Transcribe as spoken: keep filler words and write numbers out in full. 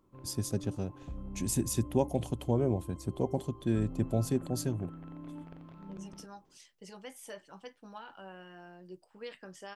C'est, c'est-à-dire, euh, tu- c'est c'est toi contre toi-même, en fait. C'est toi contre tes, tes pensées et ton cerveau. Exactement. Parce qu'en fait, ça, en fait, pour moi, euh, de courir comme ça,